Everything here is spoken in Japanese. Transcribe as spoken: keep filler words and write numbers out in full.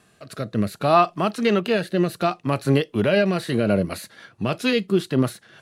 使ってますか？まつげのケアしてますか？まつげ羨ましがられます。まつエクしてます。